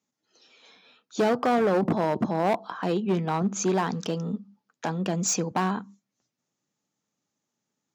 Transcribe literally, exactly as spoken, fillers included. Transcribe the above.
有個老婆婆喺元朗紫蘭徑等緊小巴